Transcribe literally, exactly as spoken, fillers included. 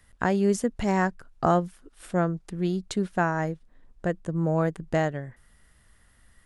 I use a pack of from three to five, but the more the better.